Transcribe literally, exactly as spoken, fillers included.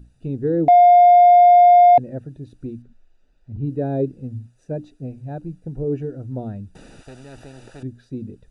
became very in an effort to speak, and he died in such a happy composure of mind that nothing could exceed it.